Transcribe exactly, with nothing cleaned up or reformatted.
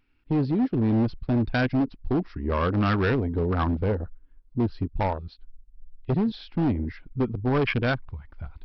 He is usually in Miss Plantagenet's poultry yard, and I rarely go round there." Lucy paused. "It is strange that the boy should act like that."